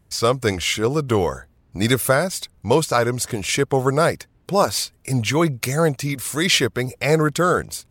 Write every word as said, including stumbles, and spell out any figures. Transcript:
Something she'll adore. Need it fast? Most items can ship overnight. Plus, enjoy guaranteed free shipping and returns.